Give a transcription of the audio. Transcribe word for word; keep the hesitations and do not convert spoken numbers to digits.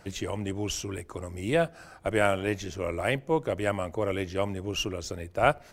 Leggi omnibus sull'economia, abbiamo leggi sulla Limepok, abbiamo ancora leggi omnibus sulla sanità.